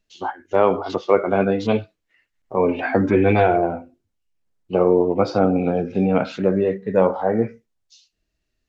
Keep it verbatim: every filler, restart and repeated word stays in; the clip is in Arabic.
بحبها وبحب أتفرج عليها دايما، أو اللي أحب إن أنا لو مثلا الدنيا مقفلة بيا كده أو حاجة،